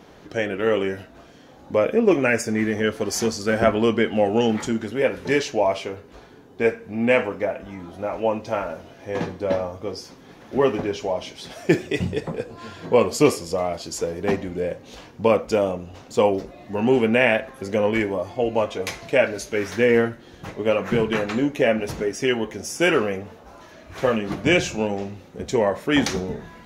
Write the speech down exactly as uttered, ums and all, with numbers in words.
painted earlier. But it looked nice and neat in here for the sisters. They have a little bit more room too, because we had a dishwasher that never got used, not one time. And because uh, we're the dishwashers. Well, the sisters are, I should say. They do that. But um, so removing that is going to leave a whole bunch of cabinet space there. We're going to build in new cabinet space here. We're considering turning this room into our freezer room.